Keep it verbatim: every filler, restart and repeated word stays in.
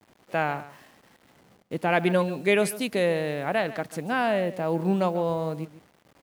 Eta, eta binon geroztik, ara, elkartzen ga, eta urrunago